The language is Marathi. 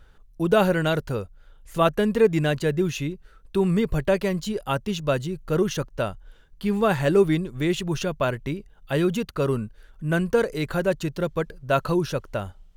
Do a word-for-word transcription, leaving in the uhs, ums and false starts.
उदाहरणार्थ, स्वातंत्र्यदिनाच्या दिवशी तुम्ही फटाक्यांची आतिषबाजी करू शकता किंवा हॅलोवीन वेशभूषा पार्टी आयोजित करून नंतर एखादा चित्रपट दाखवू शकता.